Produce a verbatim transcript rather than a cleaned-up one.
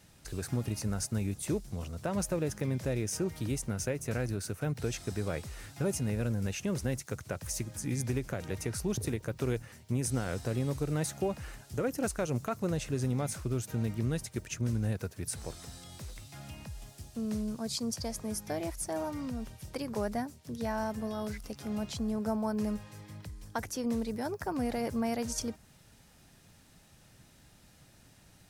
Если вы смотрите нас на YouTube, можно там оставлять комментарии, ссылки есть на сайте радиус эф эм точка би вай. Давайте, наверное, начнем, знаете, как так, издалека, для тех слушателей, которые не знают Алину Горнасько. Давайте расскажем, как вы начали заниматься художественной гимнастикой, почему именно этот вид спорта? Очень интересная история в целом. В три года я была уже таким очень неугомонным, активным ребенком, и мои родители